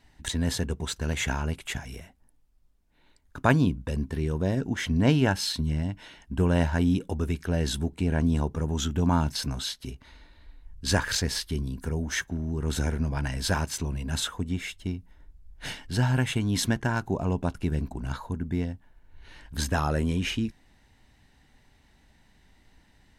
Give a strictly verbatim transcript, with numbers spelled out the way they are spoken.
Přinese do postele šálek čaje. K paní Bentryové už nejasně doléhají obvyklé zvuky ranního provozu domácnosti. Zachřestění kroužků, rozhrnované záclony na schodišti, zahrašení smetáku a lopatky venku na chodbě, vzdálenější